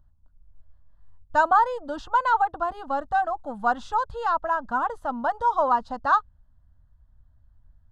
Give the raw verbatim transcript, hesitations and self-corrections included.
તમારી દુશ્મનાવટભરી વર્તણૂક વર્ષોથી આપણા ગાઢ સંબંધો હોવા છતાં